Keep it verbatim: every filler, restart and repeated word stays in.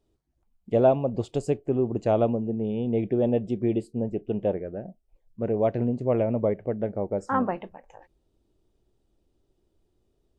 ఎలా అమ్మ దుష్ట శక్తులు ఇప్పుడు చాలామందిని నెగిటివ్ ఎనర్జీ పీడిస్తుందని చెప్తుంటారు కదా, మరి వాటి నుంచి వాళ్ళు ఏమైనా బయటపడడానికి అవకాశం? బయటపడతారు.